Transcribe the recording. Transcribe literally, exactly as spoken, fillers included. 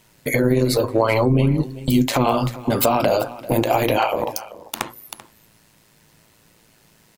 areas of Wyoming, Utah, Nevada, and Idaho.